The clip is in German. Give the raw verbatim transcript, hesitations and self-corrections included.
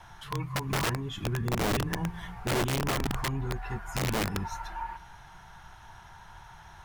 Schon kommt man nicht über den Gewinner, wer jemand Condor Cat Sieger ist.